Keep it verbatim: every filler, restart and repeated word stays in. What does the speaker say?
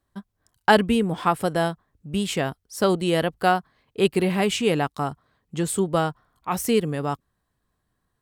عربی محافظة بیشہ سعودی عرب کا ایک رہائشی علاقہ جو صوبہ عسیر میں واقع